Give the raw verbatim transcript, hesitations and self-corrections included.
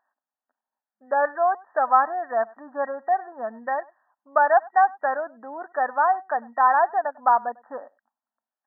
દરરોજ સવારે રેફ્રિજરેટરની અંદર બરફના સ્તરો દૂર કરવા એ કંટાળાજનક બાબત છે.